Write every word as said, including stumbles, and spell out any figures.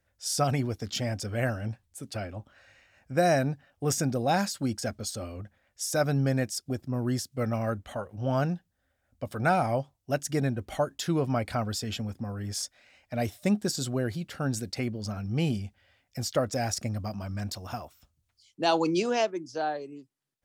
Sunny with a Chance of Aaron, it's the title. Then listen to last week's episode, Seven Minutes with Maurice Benard Part one. But for now, let's get into Part two of my conversation with Maurice, and I think this is where he turns the tables on me and starts asking about my mental health. Now, when you have anxiety,